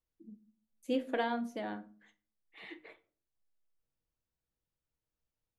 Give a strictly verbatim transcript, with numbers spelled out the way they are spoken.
Sí, Francia.